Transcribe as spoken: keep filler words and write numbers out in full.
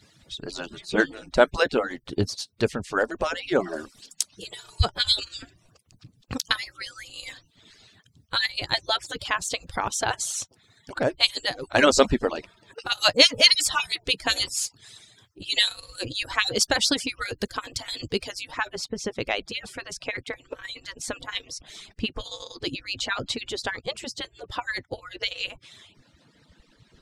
So is it a certain template, or it's different for everybody, or? You know, um, I really, I, I love the casting process. Okay. And uh, I know some people are like, uh, it, it is hard because, you know, you have, especially if you wrote the content, because you have a specific idea for this character in mind, and sometimes people that you reach out to just aren't interested in the part, or they